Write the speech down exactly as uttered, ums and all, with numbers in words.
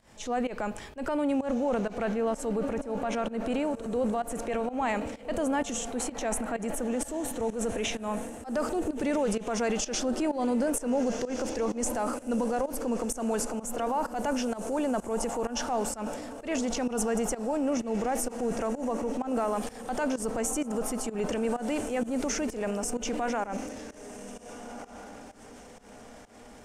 человека. Накануне мэр города продлил особый противопожарный период до двадцать первого мая. Это значит, что сейчас находиться в лесу строго запрещено. Отдохнуть на природе и пожарить шашлыки улан-удэнцы могут только в трех местах – на Богородском и Комсомольском островах, а также на поле напротив Оранж-хауса. Прежде чем разводить огонь, нужно убрать сухую траву вокруг мангала, а также запастись двадцатью литрами воды и огнетушителем на случай пожара.